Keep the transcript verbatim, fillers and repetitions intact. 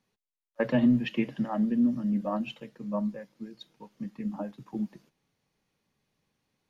Weiterhin besteht eine Anbindung an die Bahnstrecke Bamberg–Würzburg mit dem Haltepunkt